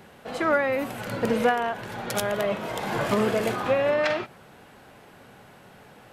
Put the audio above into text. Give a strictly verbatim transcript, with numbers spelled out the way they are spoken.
Churros for dessert. Where are they? Oh, they look good.